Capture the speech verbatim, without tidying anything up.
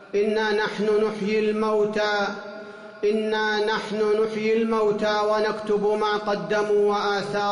إنا نحن نحيي الموتى إنا نحن نحيي الموتى ونكتب ما قدموا وآثارهم